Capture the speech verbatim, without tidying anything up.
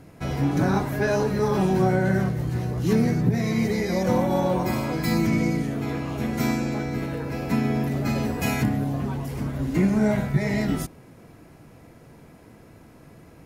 And I felt your worth, you paid it all for me. You have been